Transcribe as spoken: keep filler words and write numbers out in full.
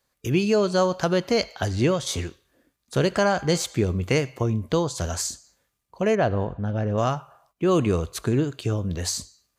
エビ餃子を食べて味を知る。それからレシピを見てポイントを探す。これらの流れは料理を作る基本です。